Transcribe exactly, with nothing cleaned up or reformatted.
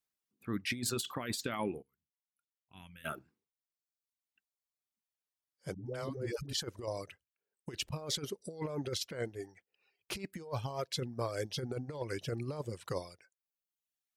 through Jesus Christ our Lord. Amen. And now the peace of God, which passes all understanding, keep your hearts and minds in the knowledge and love of God.